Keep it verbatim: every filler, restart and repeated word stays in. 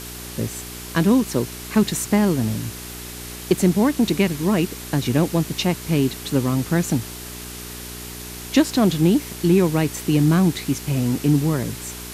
this, and also how to spell the name. It's important to get it right, as you don't want the cheque paid to the wrong person. Just underneath, Leo writes the amount he's paying in words.